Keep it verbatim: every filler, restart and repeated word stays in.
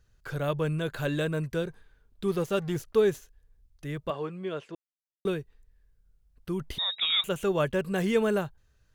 खराब अन्न खाल्ल्यानंतर तू जसा दिसतोयस ते पाहून मी अस्वस्थ झालोय. तू ठीक आहेस असं वाटत नाहीये मला.